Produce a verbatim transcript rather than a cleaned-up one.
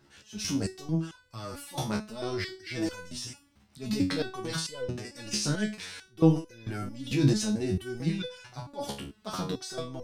se soumettant à un formatage généralisé. Le déclin commercial des L cinq, dont le milieu des années deux mille apporte paradoxalement